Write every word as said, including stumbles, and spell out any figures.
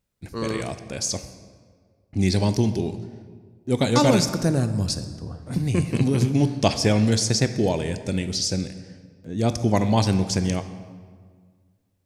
mm. periaatteessa. Niin se vaan tuntuu. Joka, joka... Aloisitko tänään masentua? Niin, mutta, mutta siellä on myös se, se puoli, että niinku se sen jatkuvan masennuksen ja